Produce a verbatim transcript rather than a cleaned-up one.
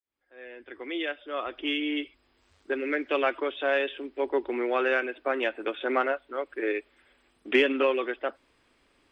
Eh, entre comillas, ¿no? Aquí de momento la cosa es un poco como igual era en España hace dos semanas, ¿no? Que viendo lo que está